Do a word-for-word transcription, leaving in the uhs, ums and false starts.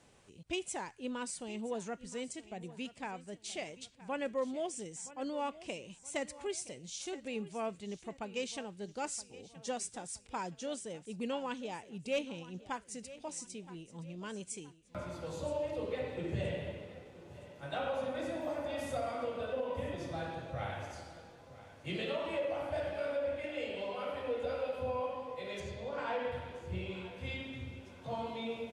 Peter Imaswen, who was represented by the vicar of the church, Venerable Moses Onuoke, said Christians should be involved in the propagation of the gospel, just as Pa Joseph Igbinowahia Idehe impacted positively on humanity. It is for somebody to get prepared, and that was the reason why this servant of the Lord gave his life to Christ. He may not be a perfect man at the beginning, but one thing we thank God for in his life, he keeps coming